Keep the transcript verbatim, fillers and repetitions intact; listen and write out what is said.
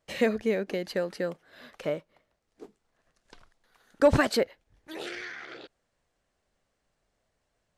Okay, okay, okay, chill, chill. Okay. Go fetch it!